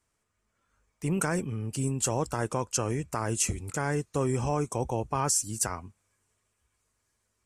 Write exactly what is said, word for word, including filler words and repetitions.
點解唔見咗大角嘴大全街對開嗰個巴士站